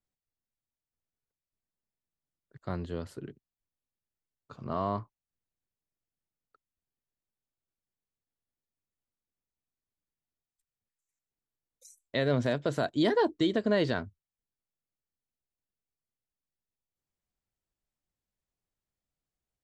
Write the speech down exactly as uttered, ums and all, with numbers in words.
て感じはするかな。いや、でもさ、やっぱさ、嫌だって言いたくないじゃん。